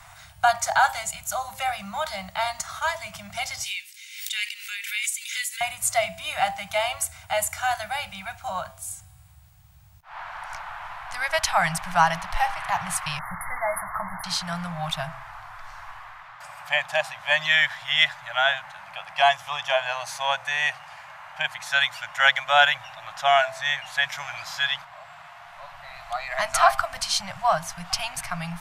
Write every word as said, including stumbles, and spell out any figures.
But to others, it's all very modern and highly competitive. Dragon Boat Racing has made its debut at the Games, as Kyla Raby reports. The River Torrens provided the perfect atmosphere for two days of competition on the water. Fantastic venue here, you know, you've got the Games Village over the other side there. Perfect setting for dragon boating on the Torrens here, central in the city. And tough competition it was, with teams coming